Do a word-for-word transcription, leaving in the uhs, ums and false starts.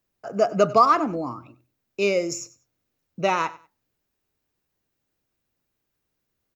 the, the bottom line is that